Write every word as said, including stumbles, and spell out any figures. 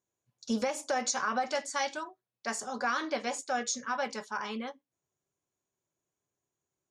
Die Westdeutsche Arbeiter-Zeitung, das Organ der westdeutschen Arbeitervereine